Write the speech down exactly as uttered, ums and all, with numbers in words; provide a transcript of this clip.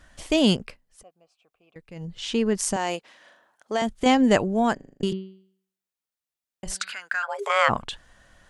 think, said Mister Peterkin, she would say, let them that want the rest can go without.